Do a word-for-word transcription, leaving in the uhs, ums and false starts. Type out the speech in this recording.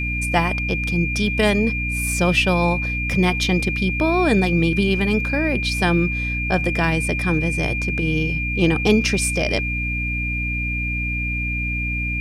that it can deepen social connection to people and like maybe even encourage some of the guys that come visit to be, you know, interested.